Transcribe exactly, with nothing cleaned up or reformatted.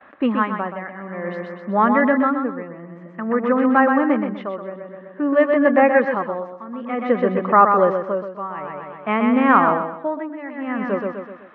behind by their owners, wandered among the ruins, and were joined by women and children who lived in the beggars' hovels on the edge of the necropolis close by, and now, holding their hands over